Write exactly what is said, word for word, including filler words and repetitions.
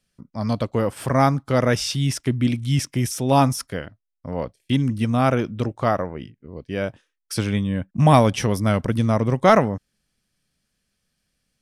Оно такое франко-российско-бельгийско-исландское. Вот. Фильм Динары Друкаровой. Вот. Я, к сожалению, мало чего знаю про Динару Друкарову.